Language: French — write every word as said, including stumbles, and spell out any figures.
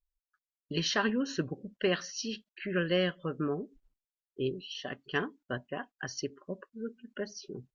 Les chariots se groupèrent circulairement, et chacun vaqua à ses propres occupations.